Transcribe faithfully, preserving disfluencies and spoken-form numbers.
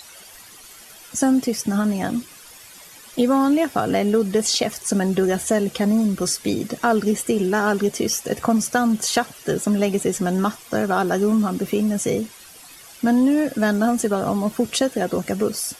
Sen tystnar han igen. I vanliga fall är Luddes käft som en Duracell-kanin på speed. Aldrig stilla, aldrig tyst. Ett konstant chatter som lägger sig som en matta över alla rum han befinner sig i. Men nu vänder han sig bara om och fortsätter att åka buss.